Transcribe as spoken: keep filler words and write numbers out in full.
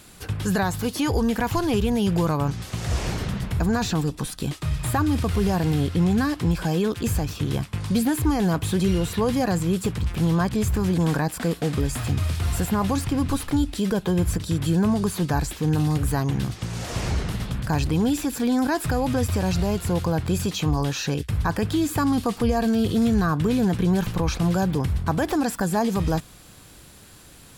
Здравствуйте, у микрофона Ирина Егорова. В нашем выпуске самые популярные имена Михаил и София. Бизнесмены обсудили условия развития предпринимательства в Ленинградской области. Сосноборские выпускники готовятся к единому государственному экзамену. Каждый месяц в Ленинградской области рождается около тысячи малышей. А какие самые популярные имена были, например, в прошлом году? Об этом рассказали в областном